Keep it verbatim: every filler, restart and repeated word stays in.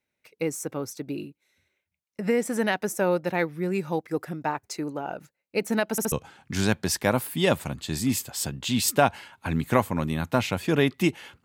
is supposed to be. This is an episode that I really hope you'll come back to, love. It's an episode... Giuseppe Scaraffia, francesista, saggista, al microfono di Natascia Fioretti,